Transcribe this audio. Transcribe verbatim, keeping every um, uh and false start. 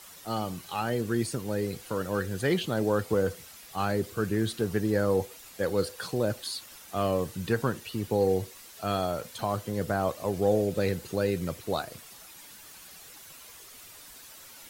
Um, I recently, for an organization I work with, I produced a video that was clips of different people uh, talking about a role they had played in a play.